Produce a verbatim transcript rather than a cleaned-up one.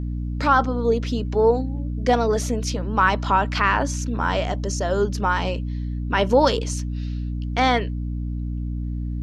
probably people gonna listen to my podcasts, my episodes, my my voice. And